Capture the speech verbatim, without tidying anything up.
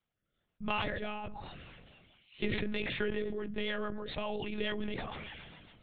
My job is to make sure that we're there and we're solidly there when they come.